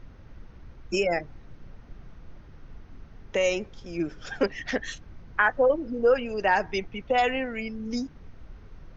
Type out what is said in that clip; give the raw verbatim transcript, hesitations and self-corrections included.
Yeah, thank you. At home, you know, you would have been preparing really